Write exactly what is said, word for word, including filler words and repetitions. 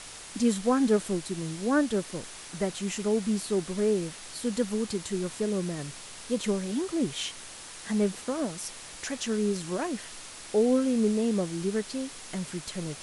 It is wonderful to me, wonderful, that you should all be so brave, so devoted to your fellow men. Yet you're English, and in France treachery is rife, all in the name of liberty and fraternity.